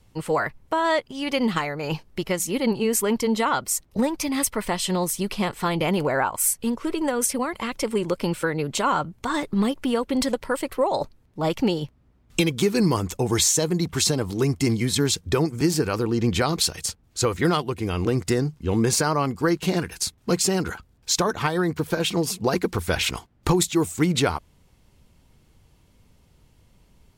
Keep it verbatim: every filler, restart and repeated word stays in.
for. But you didn't hire me because you didn't use LinkedIn Jobs. LinkedIn has professionals you can't find anywhere else, including those who aren't actively looking for a new job, but might be open to the perfect role, like me. In a given month, over seventy percent of LinkedIn users don't visit other leading job sites. So if you're not looking on LinkedIn, you'll miss out on great candidates like Sandra. Start hiring professionals like a professional. Post your free job.